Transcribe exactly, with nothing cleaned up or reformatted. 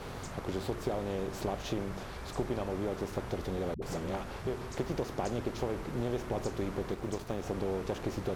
akože sociálne slabším skupinám obyvateľstva, ktoré to nedávajú sami. Keď ti to spadne, keď človek nevie splácať tú hypotéku, dostane sa do ťažkej situácie